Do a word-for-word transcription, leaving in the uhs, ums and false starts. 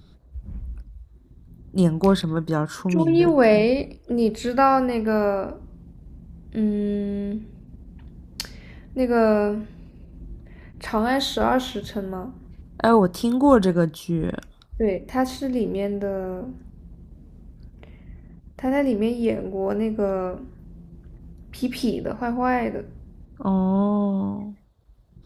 演过什么比较出名的？朱一围，你知道那个，嗯，那个《长安十二时辰》吗？哎，我听过这个剧。对，他是里面的，他在里面演过那个痞痞的、坏坏的。哦，